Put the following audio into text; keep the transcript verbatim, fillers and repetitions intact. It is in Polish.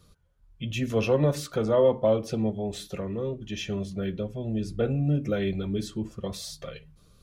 "I dziwożona wskazała palcem ową stronę, gdzie się znajdował niezbędny dla jej namysłów rozstaj."